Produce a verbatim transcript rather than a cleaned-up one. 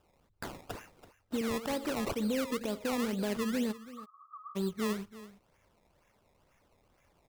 Jumatatu asubuhi kutakuwa na baridi na mvua.